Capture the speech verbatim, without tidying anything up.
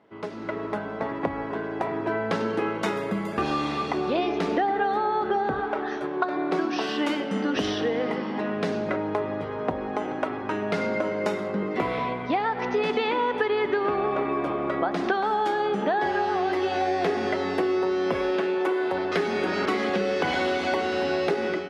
Есть дорога от души к душе. Я к тебе приду по той дороге.